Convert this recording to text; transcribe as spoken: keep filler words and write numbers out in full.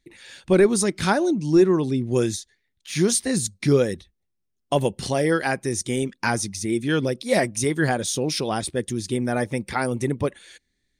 But it was like Kylan literally was just as good of a player at this game as Xavier. Like, yeah, Xavier had a social aspect to his game that I think Kylan didn't, but